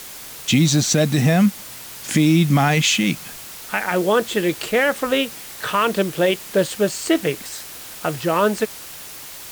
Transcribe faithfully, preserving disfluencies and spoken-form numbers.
Jesus said to him, "Feed my sheep." I, I want you to carefully contemplate the specifics of John's